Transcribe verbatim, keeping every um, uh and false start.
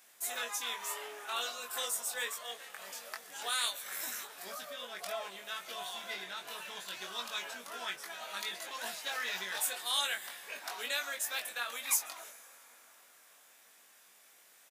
See the teams. I was in the closest race. Oh, wow. What's it feeling like knowing you knocked off C J, you knocked off Coastal, you won by two points? I mean, it's total hysteria here. It's an honor. We never expected that. We just...